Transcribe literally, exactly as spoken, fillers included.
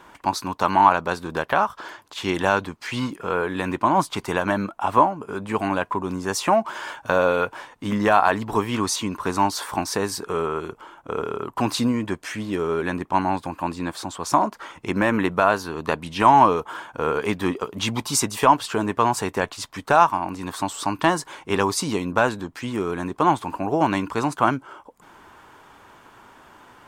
Je pense notamment à la base de Dakar, qui est là depuis euh, l'indépendance, qui était là même avant, euh, durant la colonisation. Euh, il y a à Libreville aussi une présence française euh, euh, continue depuis euh, l'indépendance, donc en dix-neuf cent soixante, et même les bases d'Abidjan euh, euh, et de Djibouti, c'est différent parce que l'indépendance a été acquise plus tard, en dix-neuf cent soixante-quinze, et là aussi il y a une base depuis euh, l'indépendance. Donc en gros, on a une présence quand même